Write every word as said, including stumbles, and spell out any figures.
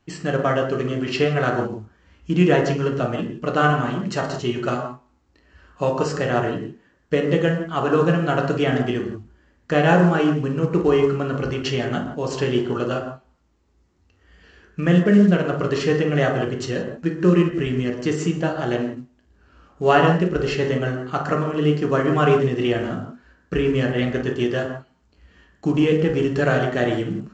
Fees നിലപാട് തുടങ്ങിയ വിഷയങ്ങളാകും ഇരു രാജ്യങ്ങളും തമ്മിൽ പ്രധാനമായും ചർച്ച ചെയ്യുക. ഓക്കസ് കരാറിൽ പെന്റഗൺ അവലോകനം നടത്തുകയാണെങ്കിലും കരാറുമായി മുന്നോട്ടു പോയേക്കുമെന്ന പ്രതീക്ഷയാണ് ഓസ്ട്രേലിയക്കുള്ളത്. മെൽബണിൽ നടന്ന പ്രതിഷേധങ്ങളെ അപലപിച്ച് വിക്ടോറിയൻ പ്രീമിയർ ജെസിന്ത അലൻ. വാരാന്ത്യ പ്രതിഷേധങ്ങൾ അക്രമങ്ങളിലേക്ക് വഴിമാറിയതിനെതിരെയാണ് പ്രീമിയർ രംഗത്തെത്തിയത്. കുടിയേറ്റ വിരുദ്ധ റാലിക്കാരെയും